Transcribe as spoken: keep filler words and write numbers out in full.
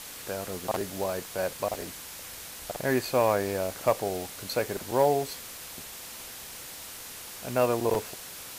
down over the big wide fat body. There you saw a uh, couple consecutive rolls. Another little